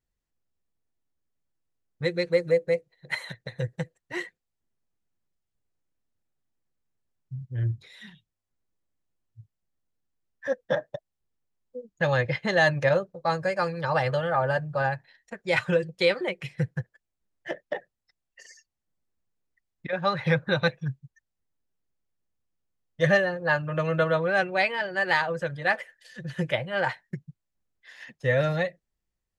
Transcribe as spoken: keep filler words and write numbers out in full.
biết biết biết biết biết. Ừ. Xong rồi cái lên kiểu con cái con nhỏ bạn tôi nó đòi lên gọi là xách dao lên chém này. Chứ không hiểu rồi. Vậy là làm đùng đùng đùng đùng đùng nó lên quán nó, nó la um sùm chị đất. Cản nó lại. Chịu luôn ấy.